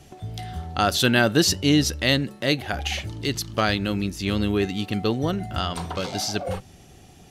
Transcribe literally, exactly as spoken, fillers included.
Uh, so now this is an egg hutch. It's by no means the only way that you can build one, um, but this is a